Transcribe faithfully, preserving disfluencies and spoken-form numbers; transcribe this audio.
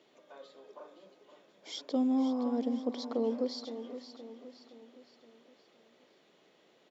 что нового в оренбургской области